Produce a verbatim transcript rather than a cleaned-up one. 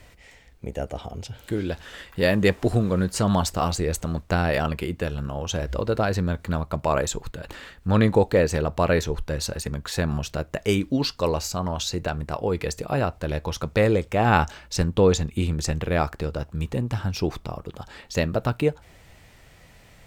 mitä tahansa. Kyllä, ja en tiedä puhunko nyt samasta asiasta, mutta tämä ei ainakin itsellä nouse, että otetaan esimerkkinä vaikka parisuhteet. Moni kokee siellä parisuhteissa esimerkiksi semmoista, että ei uskalla sanoa sitä, mitä oikeasti ajattelee, koska pelkää sen toisen ihmisen reaktiota, että miten tähän suhtaudutaan. Senpä takia